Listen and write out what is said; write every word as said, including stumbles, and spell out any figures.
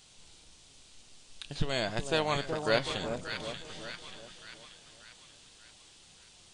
Actually, wait, I said I wanted progression.